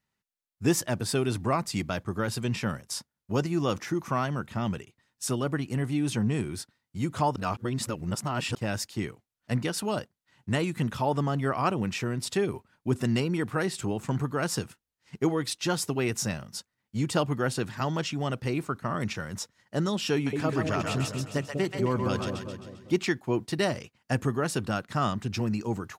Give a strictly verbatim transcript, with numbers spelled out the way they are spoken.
This episode is brought to you by Progressive Insurance. Whether you love true crime or comedy, celebrity interviews or news, you call the doctors that will not cast Q. And guess what? Now you can call them on your auto insurance too with the Name Your Price tool from Progressive. It works just the way it sounds. You tell Progressive how much you want to pay for car insurance, and they'll show you coverage options that fit your budget. Get your quote today at progressive dot com to join the over